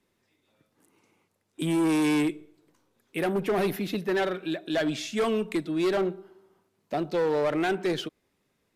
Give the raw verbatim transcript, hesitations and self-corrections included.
Y era mucho más difícil tener la, la visión que tuvieron tanto gobernantes